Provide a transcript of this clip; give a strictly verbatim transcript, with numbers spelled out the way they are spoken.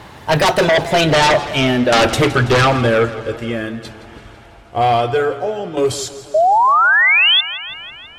I got them all planed out and uh, tapered down there at the end. Uh, they're almost